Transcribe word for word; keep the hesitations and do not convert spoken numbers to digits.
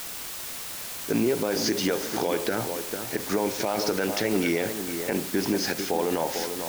The nearby city of Kreuter had grown faster than Tangier, and business had fallen off.